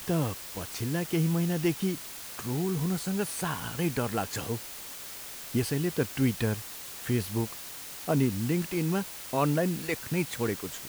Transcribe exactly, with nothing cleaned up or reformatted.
त पछिल्ला केही महिनादेखि ट्रोल हुनसँग साह्रै डर लाग्छ हौ। यसैले त ट्विटर, फेसबुक अनि लिङ्क्डइनमा अनलाइन लेख्नै छोडेको छु।